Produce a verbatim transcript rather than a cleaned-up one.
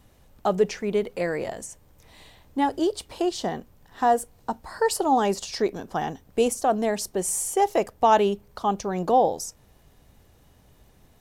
of the treated areas. Now, each patient has a personalized treatment plan based on their specific body contouring goals.